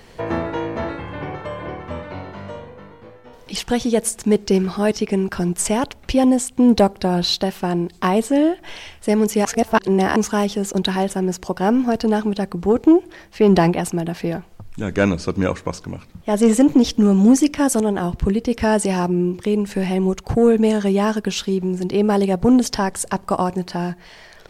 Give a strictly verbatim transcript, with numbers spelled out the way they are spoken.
Ich spreche jetzt mit dem heutigen Konzertpianisten Doktor Stefan Eisel. Sie haben uns hier ein ereignisreiches, unterhaltsames Programm heute Nachmittag geboten. Vielen Dank erstmal dafür. Ja, gerne. Es hat mir auch Spaß gemacht. Ja, Sie sind nicht nur Musiker, sondern auch Politiker. Sie haben Reden für Helmut Kohl mehrere Jahre geschrieben, sind ehemaliger Bundestagsabgeordneter.